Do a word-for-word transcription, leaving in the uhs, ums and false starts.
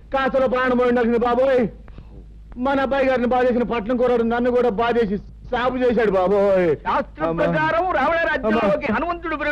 కాసలో ప్రాణం పోయిండాల్సింది బాబోయ్. మన అబ్బాయి గారిని బాధేసిన పట్నం కూరడు నన్ను కూడా బాధేసి సాగు చేశాడు బాబోయ్. శాస్త్రం ప్రకారం రావణ రాజ్యంలోకి హనుమంతుడు